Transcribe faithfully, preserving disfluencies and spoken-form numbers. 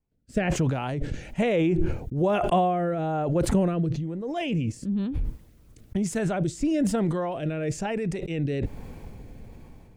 Satchel guy, hey, what are uh, what's going on with you and the ladies? Mm-hmm. And he says, I was seeing some girl, and I decided to end it.